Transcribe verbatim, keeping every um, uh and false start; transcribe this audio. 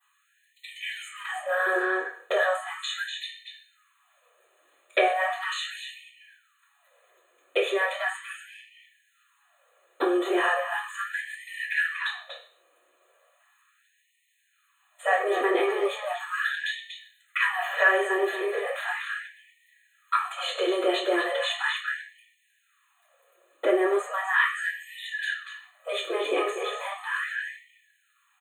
Er lernte das Schwimmen. Ich lernte das Lesen. Und wir haben langsam einander erkannt. Seit mich mein Enkel nicht mehr vermacht, kann er frei seine Flügel entfalten und die Stille der Sterne durchspeichern. Denn er muss meiner einsamen Sehnsucht nicht mehr die ängstlichen Hände halten.